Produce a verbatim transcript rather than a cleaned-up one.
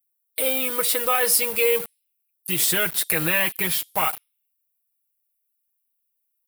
em merchandising, em t-shirts, canecas, pá.